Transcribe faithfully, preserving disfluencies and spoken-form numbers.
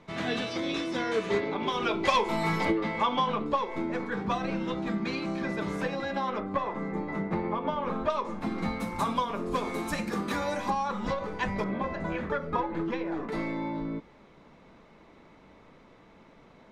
I'm on a boat, I'm on a boat. Everybody look at me cause I'm sailing on a boat. I'm on a boat, I'm on a boat. Take a good hard look at the mother emperor boat, yeah.